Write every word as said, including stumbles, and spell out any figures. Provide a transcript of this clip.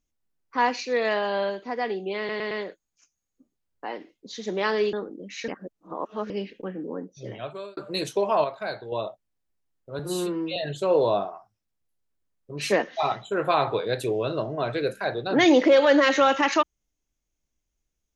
它是它在里面，哎，是什么样的一个是后后是问什么问题？你要说那个绰号太多了，什么青面兽啊，嗯、什么赤发赤发鬼啊，九纹龙啊，这个太多。那那你可以问他说，他说